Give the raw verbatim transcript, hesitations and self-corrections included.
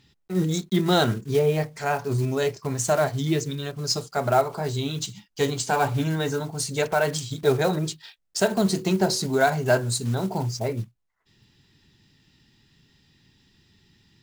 E, e, mano, e aí a cara, os moleques começaram a rir, as meninas começaram a ficar bravas com a gente, que a gente tava rindo, mas eu não conseguia parar de rir. Eu realmente... Sabe quando você tenta segurar a risada e você não consegue?